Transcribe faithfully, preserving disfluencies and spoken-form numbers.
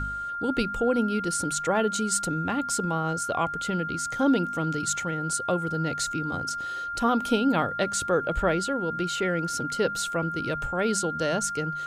We'll be pointing you to some strategies to maximize the opportunities coming from these trends over the next few months. Tom King, our expert appraiser, will be sharing some tips from the appraisal desk, and